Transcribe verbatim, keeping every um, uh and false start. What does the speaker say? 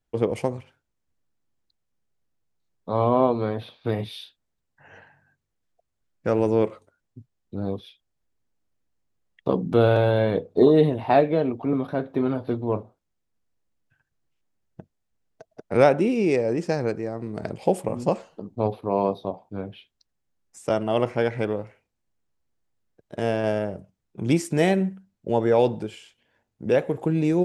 وتبقى شجر. اه ماشي ماشي. يلا دور. ماشي. طب آه، ايه الحاجة اللي كل ما خدت منها تكبر؟ لا دي دي سهلة دي يا عم، الحفرة مم. صح. الحفرة صح ماشي. استنى اقول لك حاجة حلوة. آه... ليه سنان وما بيعضش، بياكل كل يوم